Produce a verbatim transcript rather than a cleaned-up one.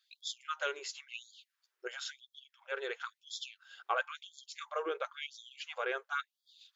stíhatelný s tím její, takže se to poměrně rychle opustí. Ale byly to vždycky opravdu jen takový výjimečná varianta.